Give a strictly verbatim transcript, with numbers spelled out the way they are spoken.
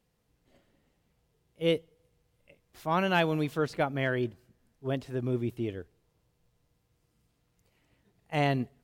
It, Fawn and I, when we first got married, went to the movie theater. And